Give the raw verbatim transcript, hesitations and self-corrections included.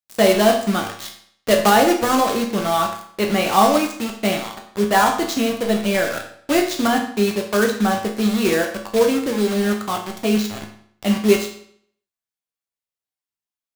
say thus much, that by the vernal equinox it may always be found, without the chance of an error, which must be the first month of the year according to the lunar computation, and which